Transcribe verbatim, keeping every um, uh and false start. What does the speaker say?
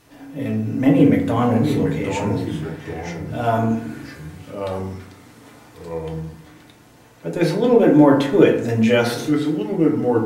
In many McDonald's locations, um, um, um, but there's a little bit more to it than just. There's a little bit more.